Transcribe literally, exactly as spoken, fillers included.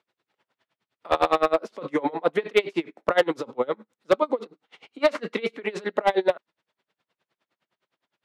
с подъемом, а две трети правильным забоем, забой годен. Если треть перерезали правильно,